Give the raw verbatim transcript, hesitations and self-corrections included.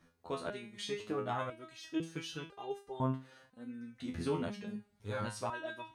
großartige Geschichte und da haben wir wirklich Schritt für Schritt aufbauend ähm, die Episoden erstellt. Ja. Und das war halt einfach